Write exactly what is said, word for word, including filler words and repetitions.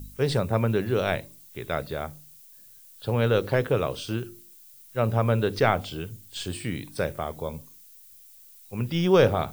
分享他们的热爱给大家，成为了开课老师，让他们的价值持续在发光。我们第一位哈